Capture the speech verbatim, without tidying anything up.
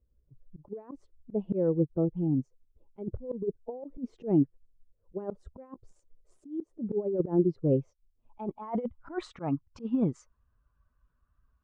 grasped the hare with both hands and pulled with all his strength, while Scraps seized the boy around his waist and added her strength to his.